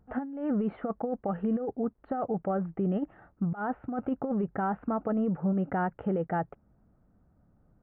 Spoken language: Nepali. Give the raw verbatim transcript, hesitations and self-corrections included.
संगठनले विश्वको पहिलो उच्च उपज दिने बासमतीको विकासमा पनि भूमिका खेलेका थिए।